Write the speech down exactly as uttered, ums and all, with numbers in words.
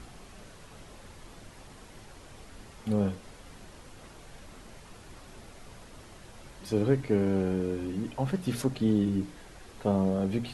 Ouais. C'est vrai que, en fait, il faut qu'il, enfin, vu qu'il